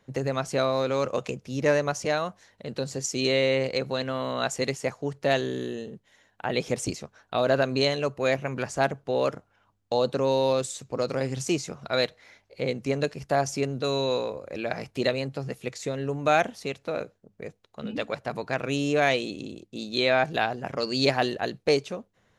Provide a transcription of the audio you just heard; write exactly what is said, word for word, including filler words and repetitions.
sientes demasiado dolor o que tira demasiado, entonces sí es, es bueno hacer ese ajuste al, al ejercicio. Ahora también lo puedes reemplazar por otros, por otros ejercicios. A ver, entiendo que estás haciendo los estiramientos de flexión lumbar, ¿cierto? Es cuando te Sí, acuestas boca arriba y, y llevas la- las rodillas al, al pecho.